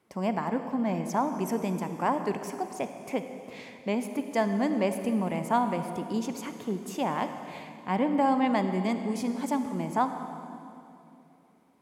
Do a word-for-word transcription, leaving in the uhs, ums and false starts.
동해 마루코메에서 미소된장과 누룩소금 세트, 메스틱 전문 메스틱몰에서 메스틱 이십사 케이 치약, 아름다움을 만드는 우신 화장품에서